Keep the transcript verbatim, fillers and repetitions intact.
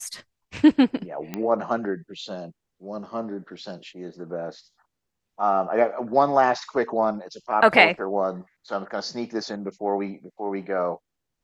best. Yeah, one hundred percent. one hundred percent she is the best. Um, I got one last quick one. It's a pop okay. culture one. So I'm going to sneak this in before we before we go.